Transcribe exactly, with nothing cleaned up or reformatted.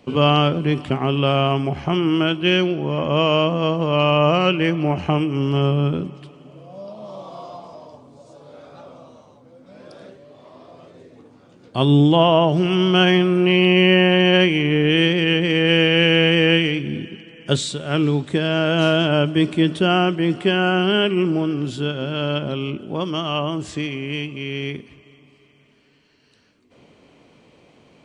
بارك على محمد وآل محمد. اللهم إني أسألك بكتابك المنزل وما فيه